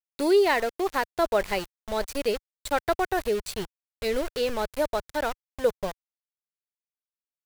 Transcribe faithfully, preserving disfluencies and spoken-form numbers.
ଦୁଇ ଆଡ଼କୁ ହାତ ବଢ଼ାଇ ମଝିରେ ଛଟପଟ ହେଉଛି, ଏଣୁ ଏ ମଧ୍ୟ ପଥର ଲୋକ ।